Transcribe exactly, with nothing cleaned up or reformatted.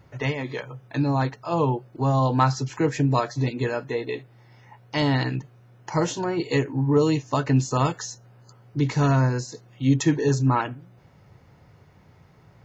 a day ago, and they're like, oh, well, my subscription box didn't get updated. And personally, it really fucking sucks, because YouTube is my